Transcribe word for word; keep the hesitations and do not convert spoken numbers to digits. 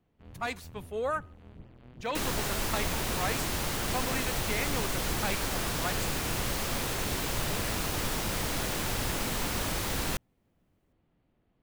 types before. Joseph was a type of Christ. Some believe that Daniel was a type of Christ.